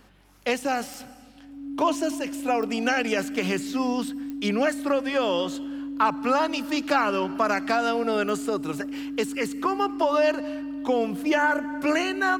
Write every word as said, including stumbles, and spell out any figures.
esas cosas extraordinarias que Jesús y nuestro Dios ha planificado para cada uno de nosotros. Es, es como poder confiar plena